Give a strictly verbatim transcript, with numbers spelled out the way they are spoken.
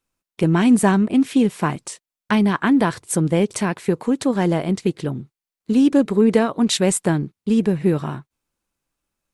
Gemeinsam in Vielfalt. Eine Andacht zum Welttag für kulturelle Entwicklung. Liebe Brüder und Schwestern, liebe Hörer.